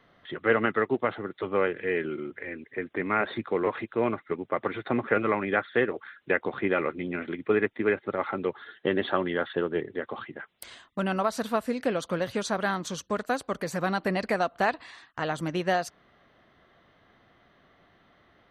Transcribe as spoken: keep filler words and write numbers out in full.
Sí, pero me preocupa sobre todo el, el, el tema psicológico, nos preocupa. Por eso estamos creando la unidad cero de acogida a los niños. El equipo directivo ya está trabajando en esa unidad cero de, de acogida. Bueno, no va a ser fácil que los colegios abran sus puertas porque se van a tener que adaptar a las medidas